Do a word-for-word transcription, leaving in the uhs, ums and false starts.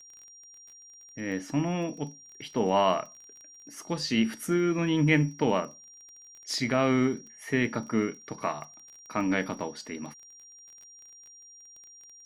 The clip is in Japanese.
えーそのお人は少し普通の人間とは違う性格とか考え方をしています。